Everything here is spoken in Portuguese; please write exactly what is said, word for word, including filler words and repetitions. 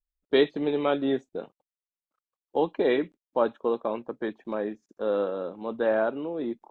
Tapete minimalista. Ok, pode colocar um tapete mais ah, moderno e